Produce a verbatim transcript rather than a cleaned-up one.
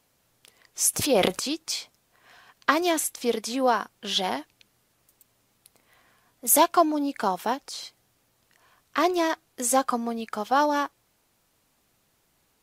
Stwierdzić. Ania stwierdziła, że. Zakomunikować. Ania zakomunikowała,